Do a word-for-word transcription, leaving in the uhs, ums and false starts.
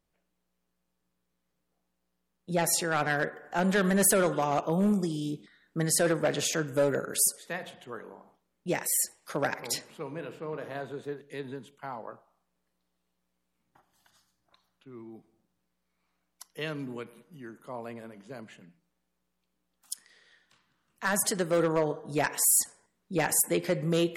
Yes, Your Honor. Under Minnesota law, only Minnesota registered voters. Statutory law. Yes, correct. So, so Minnesota has it in its power to end what you're calling an exemption. As to the voter roll, yes. Yes, they could make